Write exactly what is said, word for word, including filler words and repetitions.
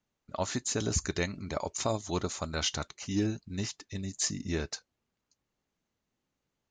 Ein offizielles Gedenken der Opfer wurde von der Stadt Kiel nicht initiiert.